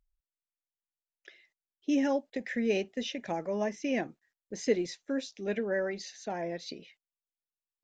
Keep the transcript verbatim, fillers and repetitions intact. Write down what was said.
He helped to create the Chicago Lyceum, the city's first literary society.